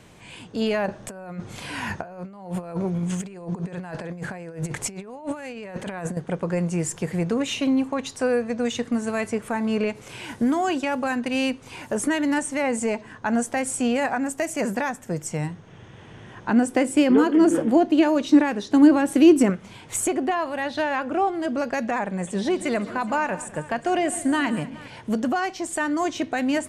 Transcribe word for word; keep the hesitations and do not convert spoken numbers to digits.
и от нового в Рио губернатора Михаила Дегтярева, и от разных пропагандистских ведущих, не хочется ведущих называть их фамилии. Но я бы, Андрей, с нами на связи Анастасия. Анастасия, здравствуйте. Анастасия Магнус, вот я очень рада, что мы вас видим. Всегда выражаю огромную благодарность жителям Хабаровска, которые с нами в два часа ночи по местному